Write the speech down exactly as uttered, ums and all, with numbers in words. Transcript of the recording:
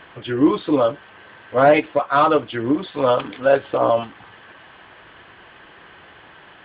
Jerusalem, right? For out of Jerusalem, let's um